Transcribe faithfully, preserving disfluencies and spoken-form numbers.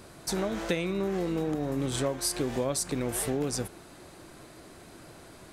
Isso não tem no, no, nos jogos que eu gosto, que não Forza.